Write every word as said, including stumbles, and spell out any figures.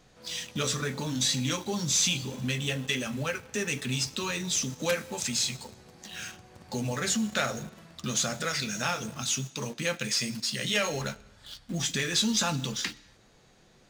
los reconcilió consigo mediante la muerte de Cristo en su cuerpo físico. Como resultado, los ha trasladado a su propia presencia y ahora ustedes son santos.